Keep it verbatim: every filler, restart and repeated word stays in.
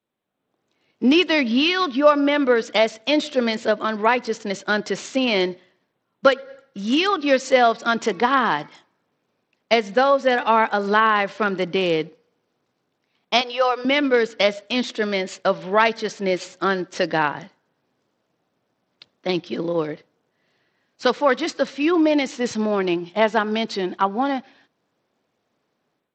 Neither yield your members as instruments of unrighteousness unto sin, but yield yourselves unto God as those that are alive from the dead, and your members as instruments of righteousness unto God. Thank you, Lord. So for just a few minutes this morning, as I mentioned, I want to